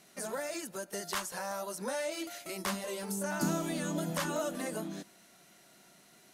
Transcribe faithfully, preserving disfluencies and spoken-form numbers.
Raised, but that's just how I was made. And daddy, I'm sorry, I'm a dog nigga.